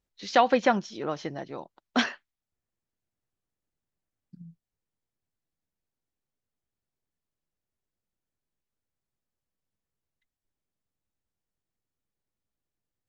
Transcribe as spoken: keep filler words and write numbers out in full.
就消费降级了，现在就。